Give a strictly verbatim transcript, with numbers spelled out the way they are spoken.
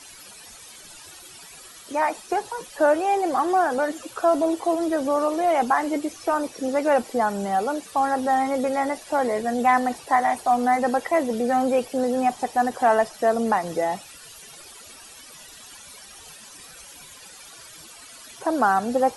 Ya istiyorsan söyleyelim ama böyle çok kalabalık olunca zor oluyor ya. Bence biz şu an ikimize göre planlayalım. Sonra da hani birilerine söyleriz. Hani gelmek isterlerse onlara da bakarız. Biz önce ikimizin yapacaklarını kararlaştıralım bence. Tamam, direkt